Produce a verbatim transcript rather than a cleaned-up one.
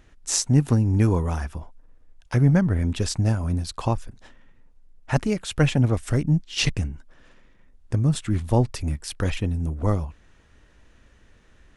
sniveling new arrival. I remember him just now in his coffin. Had the expression of a frightened chicken, the most revolting expression in the world.